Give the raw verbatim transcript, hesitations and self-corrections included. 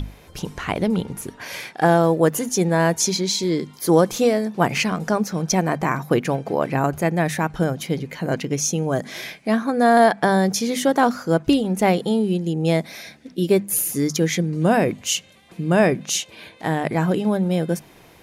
品牌的名字。呃，我自己呢，其实是昨天晚上刚从加拿大回中国，然后在那儿刷朋友圈就看到这个新闻。然后呢，嗯、呃，其实说到合并，在英语里面一个词就是 merge，merge， 呃，然后英文里面有个